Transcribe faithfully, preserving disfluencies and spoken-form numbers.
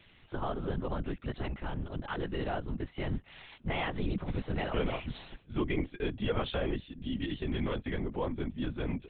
zu Hause sind, wo man durchblättern kann und alle Bilder so ein bisschen, naja, semi-professionell aussehen. So ging es äh, dir wahrscheinlich, die wie ich in den neunzigern geboren sind. Wir sind